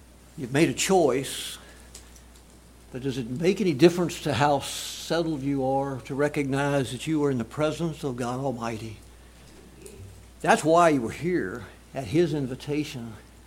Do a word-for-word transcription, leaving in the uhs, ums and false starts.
You've made a choice, but does it make any difference to how settled you are to recognize that you are in the presence of God Almighty? That's why you were here, at His invitation,